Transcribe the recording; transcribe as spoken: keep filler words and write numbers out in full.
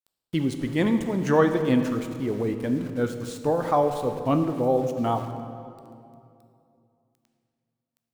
He was beginning to enjoy the interest he awakened as the storehouse of undivulged knowledge.